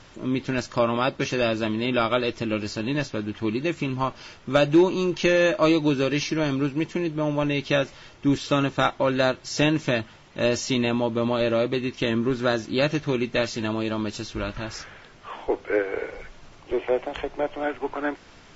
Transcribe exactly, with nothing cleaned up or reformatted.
میتونست کارآمد بشه در زمینه لااقل اطلاع رسانی نسبت به تولید فیلم ها، و دو اینکه آیا گزارشی رو امروز میتونید به عنوان یکی از دوستان فعال در صنف سینما به ما ارائه بدید که امروز وضعیت تولید در سینما ایران به چه صورت هست؟ خب جسارتا خدمتتون عرض بکنم